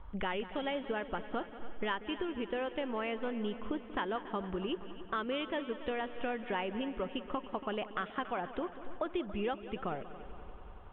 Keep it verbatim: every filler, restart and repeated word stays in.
গাড়ী চলাই যোৱাৰ পাছত ৰাতিটোৰ ভিতৰতে মই এজন নিখোজ চালক হ'ম বুলি আমেৰিকা যুক্তৰাষ্ট্ৰৰ ড্ৰাইভিং প্ৰশিক্ষকসকলে আশা কৰাটো অতি বিৰক্তিকৰ।